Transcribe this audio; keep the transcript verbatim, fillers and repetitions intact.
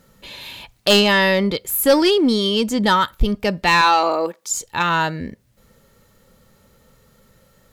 And silly me did not think about um,